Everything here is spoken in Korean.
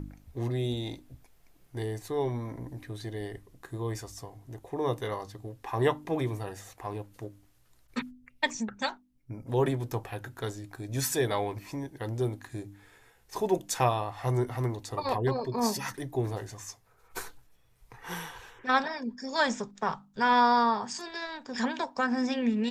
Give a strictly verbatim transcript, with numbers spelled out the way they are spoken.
우리 내 수험 교실에 그거 있었어. 근데 코로나 때라 가지고 방역복 입은 사람 있었어. 방역복. 아 진짜? 음, 머리부터 발끝까지 그 뉴스에 나온 흰, 완전 그 소독차 하는 하는 것처럼 어, 방역복 어, 어. 싹 입고 온 사람 있었어. 나는 그거 있었다. 나 수능 그 감독관 선생님이